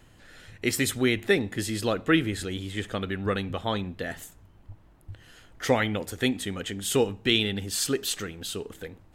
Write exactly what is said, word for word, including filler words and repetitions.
It's this weird thing, because he's like, previously, he's just kind of been running behind death, trying not to think too much, and sort of being in his slipstream sort of thing.